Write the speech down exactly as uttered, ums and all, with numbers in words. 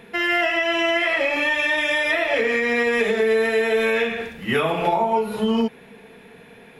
Yamazı